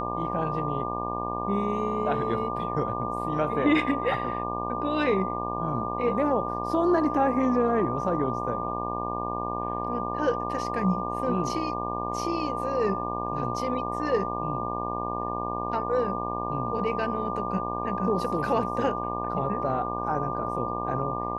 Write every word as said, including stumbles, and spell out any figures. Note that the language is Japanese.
いい感じになるよっていう、あのすいません。すごい。うん、えでもそんなに大変じゃないよ、作業自体は。た確かにそのチ、うん、チーズ、蜂蜜、うん、ハム、うん、オレガノとかなんかちょっと変わった変わったあなんかそうあの